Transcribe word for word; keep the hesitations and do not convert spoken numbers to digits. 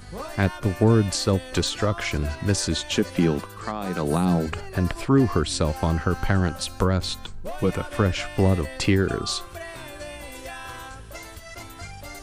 At the word self-destruction, Missus Chipfield cried aloud and threw herself on her parents' breast with a fresh flood of tears.